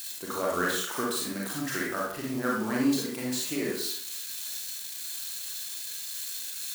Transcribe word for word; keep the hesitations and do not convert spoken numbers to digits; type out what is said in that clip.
The cleverest crooks in the country are pitting their brains against his.